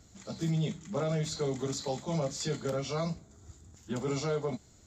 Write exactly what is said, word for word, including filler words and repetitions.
От имени Барановичского горосполкома, от всех горожан я выражаю вам